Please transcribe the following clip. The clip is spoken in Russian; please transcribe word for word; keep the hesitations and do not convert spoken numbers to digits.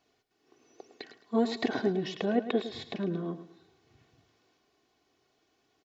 астрахань что это за страна